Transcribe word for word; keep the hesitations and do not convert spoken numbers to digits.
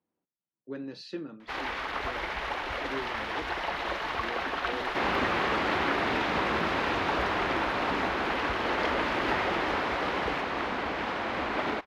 when the simum